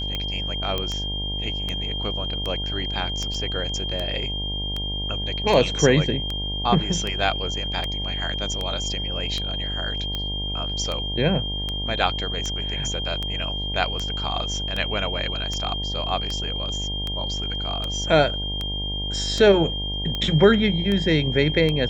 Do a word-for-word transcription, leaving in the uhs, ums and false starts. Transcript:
nicotine. Like I was taking in the equivalent of like three packs of cigarettes a day of nicotine. Oh, that's crazy. So, like, obviously that was impacting my heart. That's a lot of stimulation on your heart. Um, so yeah, my doctor basically thinks that, that, you know, that was the cause, and it went away when I stopped. So obviously it was mostly the cause. Uh, so were you using vaping as